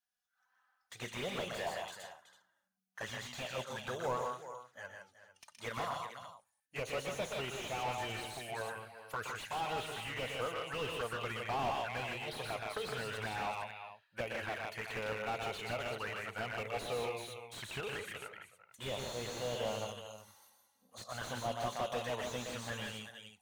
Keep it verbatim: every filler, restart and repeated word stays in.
to get the inmates out. Because you just can't open the door and get them out. Yeah, so I guess that creates challenges for first responders, for you guys, for, really for everybody involved. And then you also have prisoners now that you have to take care of, not just medical aid for them, but also security for them. Yes, they said, uh, when somebody talked about that, they were seeing so many